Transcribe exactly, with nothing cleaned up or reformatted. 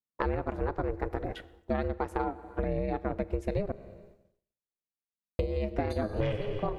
A mí en lo personal pues me encanta leer. Yo el año pasado leí alrededor de quince libros. Y este año como cinco.